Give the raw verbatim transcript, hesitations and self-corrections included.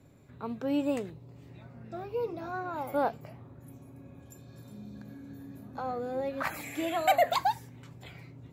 I'm breathing. No, you're not. Look. Oh, they're like a Skittles.